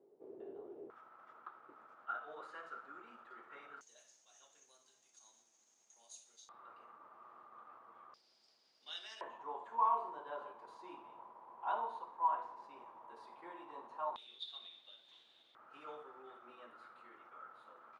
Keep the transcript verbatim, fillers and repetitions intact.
I owe a sense of duty to repay this debt by helping London become prosperous again. My manager drove two hours in the desert to see me. I was surprised to see him. The security didn't tell me he was coming, but he overruled me and the security guard, so